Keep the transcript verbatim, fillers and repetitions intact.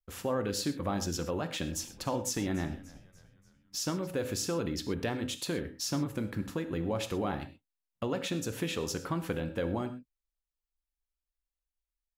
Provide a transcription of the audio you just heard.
The Florida supervisors of elections told C N N. Some of their facilities were damaged too, some of them completely washed away. Elections officials are confident there won't